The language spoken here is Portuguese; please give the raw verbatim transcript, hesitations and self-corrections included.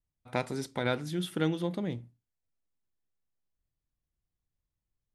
batatas espalhadas e os frangos vão também.